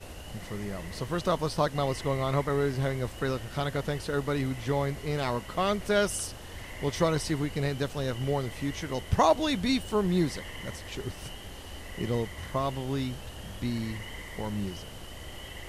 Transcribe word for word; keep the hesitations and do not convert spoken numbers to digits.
for the album. So first off, let's talk about what's going on. Hope everybody's having a pretty lucky Hanukkah. Thanks to everybody who joined in our contests. We'll try to see if we can definitely have more in the future. It'll probably be for music. That's the truth. It'll probably be for music.